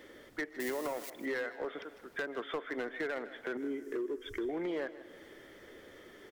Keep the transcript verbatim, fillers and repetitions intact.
pet milijonov je osemdeset procentov sofinanciranja strani Evropske unije.